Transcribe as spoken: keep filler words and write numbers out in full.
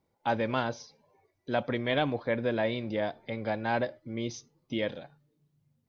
Además, la primera mujer de la India en ganar Miss Tierra.